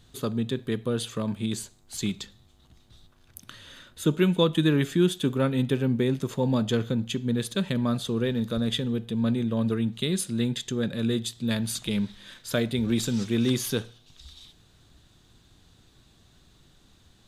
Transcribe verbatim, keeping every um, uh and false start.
submitted papers from his seat. Supreme Court today refused to grant interim bail to former Jharkhand Chief Minister Hemant Soren in connection with the money laundering case linked to an alleged land scam, citing recent release